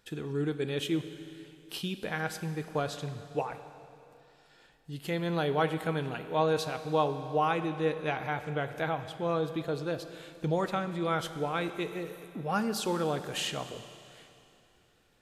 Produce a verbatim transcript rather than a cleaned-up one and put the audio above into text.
to the root of an issue, keep asking the question, why? You came in late. Why'd you come in late? Well, this happened. Well, why did it, that happen back at the house? Well, it's because of this. The more times you ask why, it, it, why is sort of like a shovel.